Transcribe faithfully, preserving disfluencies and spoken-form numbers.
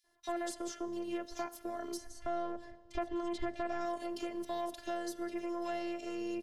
on our social media platforms. So definitely check that out and get involved because we're giving away a